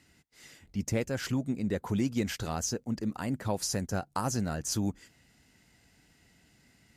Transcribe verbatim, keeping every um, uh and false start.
Die Täter schlugen in der Kollegienstraße und im Einkaufscenter Arsenal zu.